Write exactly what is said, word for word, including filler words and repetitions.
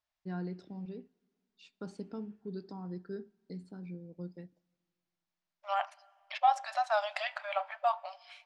et à l'étranger. Je passais pas beaucoup de temps avec eux et ça, je regrette. Ouais. Je pense que ça, c'est un regret que la plupart ont.